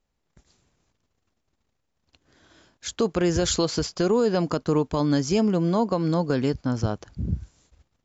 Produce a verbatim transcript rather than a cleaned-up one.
что произошло с астероидом который упал на землю много много лет назад